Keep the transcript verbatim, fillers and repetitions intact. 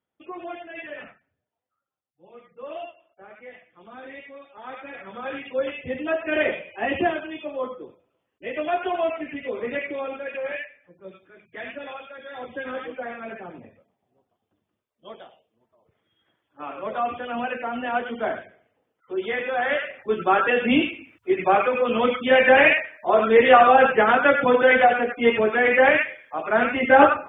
उनको वोट नहीं देना, वोट दो ताकि हमारे को आकर हमारी कोई खिदमत करे, ऐसे आदमी को वोट दो, नहीं तो मत दो वोट किसी को। रिजेक्ट ऑल का जो है, कैंसल ऑल का जो है ऑप्शन आ चुका है हमारे सामने, नोटा हाँ नोटा ऑप्शन हमारे सामने आ चुका है। तो ये जो है कुछ बातें थी, इस बातों को नोट किया जाए और मेरी आवाज जहां तक पहुंचाई जा सकती है पहुंचाई जाए। अपरांती साहब